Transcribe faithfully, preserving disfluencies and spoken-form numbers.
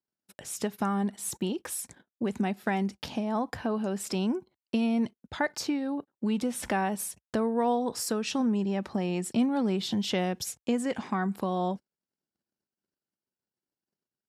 Stefan Speaks with my friend Kale co-hosting. In part two, we discuss the role social media plays in relationships. Is it harmful?